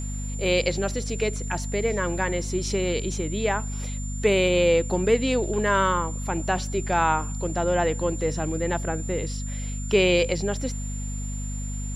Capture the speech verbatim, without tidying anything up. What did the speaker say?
Eh, els nostres xiquets esperen amb ganes aquest dia. Per, com bé diu una fantàstica contadora de contes, Almudena Francés, que els nostres